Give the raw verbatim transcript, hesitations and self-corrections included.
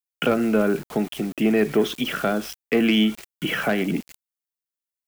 Randall, con quien tiene dos hijas, Ellie y Hailey.